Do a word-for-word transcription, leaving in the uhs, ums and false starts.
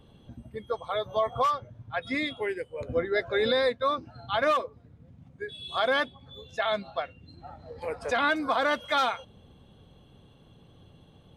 কিন্তু ভাৰতবৰ্ষ আজি পৰিৱেশ কৰিলে এইটো আৰু भारत चांद पर, चांद भारत का।